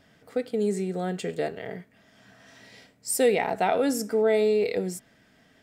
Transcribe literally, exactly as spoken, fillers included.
quick and easy lunch or dinner. So yeah, that was great. It was